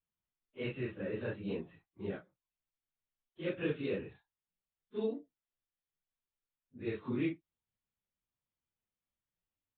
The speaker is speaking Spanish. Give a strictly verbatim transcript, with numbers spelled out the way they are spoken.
Es esta, es la siguiente. Mira, ¿qué prefieres? ¿Tú descubrir